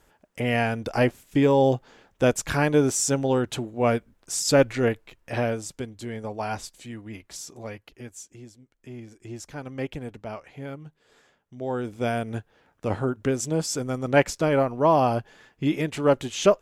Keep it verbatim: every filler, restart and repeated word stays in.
And I feel that's kind of similar to what Cedric has been doing the last few weeks. Like it's he's he's he's kind of making it about him more than the Hurt Business. And then the next night on Raw, he interrupted Sh-